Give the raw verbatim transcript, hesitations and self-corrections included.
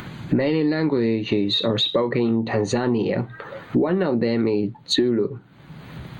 Many languages are spoken in Tanzania. One of them is Zulu.